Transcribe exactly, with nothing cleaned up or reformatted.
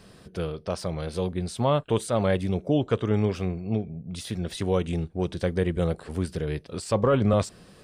Это та самая Золгенсма, тот самый один укол, который нужен, ну, действительно всего один, вот, и тогда ребенок выздоровеет. Собрали нас